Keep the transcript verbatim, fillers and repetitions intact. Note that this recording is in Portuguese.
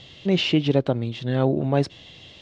mexer diretamente, né? O mais